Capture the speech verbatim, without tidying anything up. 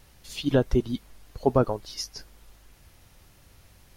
Philatélie propagandiste.